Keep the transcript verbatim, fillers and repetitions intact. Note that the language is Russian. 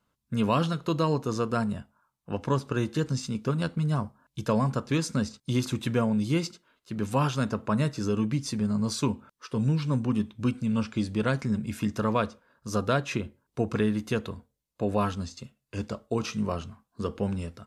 Неважно, кто дал это задание. Вопрос приоритетности никто не отменял. И талант ответственность, если у тебя он есть, тебе важно это понять и зарубить себе на носу, что нужно будет быть немножко избирательным и фильтровать задачи по приоритету, по важности. Это очень важно. Запомни это.